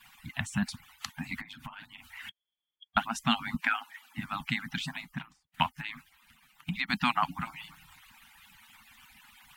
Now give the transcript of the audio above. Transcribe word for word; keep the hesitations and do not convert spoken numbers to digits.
Yes, vyhekajování. Tahle stanovinka je velký vytržený trans z paty. I kdyby to na úrovni